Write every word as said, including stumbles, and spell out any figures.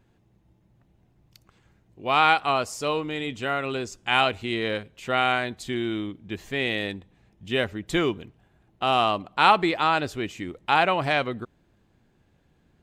Why are so many journalists out here trying to defend Jeffrey Toobin? Um, I'll be honest with you. I don't have a